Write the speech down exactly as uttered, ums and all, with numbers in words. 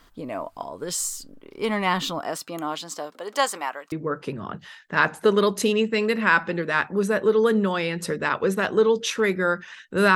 you know, all this international espionage and stuff, but it doesn't matter. Be working on. That's the little teeny thing that happened, or that was that little annoyance, or that was that little trigger. That